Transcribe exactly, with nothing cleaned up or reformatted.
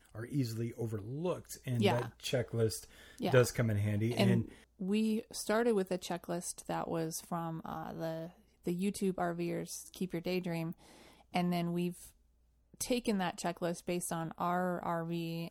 are easily overlooked. And yeah. that checklist yeah. does come in handy. And, and we started with a checklist that was from uh, the, the YouTube RVers Keep Your Daydream. And then we've taken that checklist based on our R V